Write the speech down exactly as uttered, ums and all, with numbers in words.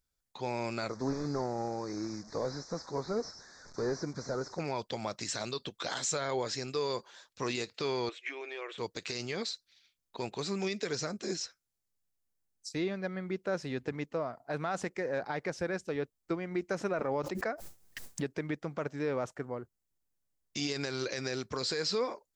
con Arduino y todas estas cosas, puedes empezar es como automatizando tu casa o haciendo proyectos juniors o pequeños con cosas muy interesantes. Sí, un día me invitas y yo te invito a... Es más, hay que, eh, hay que hacer esto. Yo, tú me invitas a la robótica, yo te invito a un partido de básquetbol. Y en el, en el proceso